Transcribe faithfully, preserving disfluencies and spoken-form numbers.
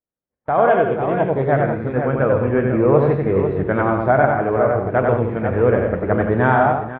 Hasta ahora lo que tenemos que es la rendición de cuentas dos mil veintidós es que se plan avanzar a lograr juntar dos millones de dólares, prácticamente nada.